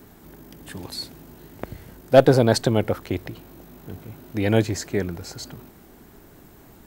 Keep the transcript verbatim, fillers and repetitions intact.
joules. That is an estimate of K T, okay, the energy scale in the system.